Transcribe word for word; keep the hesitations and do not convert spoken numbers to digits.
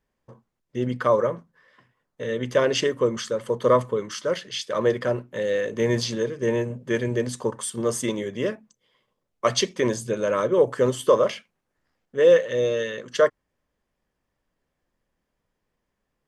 diye bir kavram. E, bir tane şey koymuşlar, fotoğraf koymuşlar. İşte Amerikan e, denizcileri derin, derin deniz korkusunu nasıl yeniyor diye. Açık denizdeler abi, okyanustalar. Ve e, uçak